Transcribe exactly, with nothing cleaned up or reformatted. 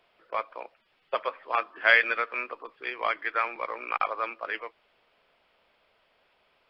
பார்த்தோம். தபஸ்வாத்தியாய நிரதம் தபஸ்வி வாக்கியதாம் வரும் நாரதம் பரிவ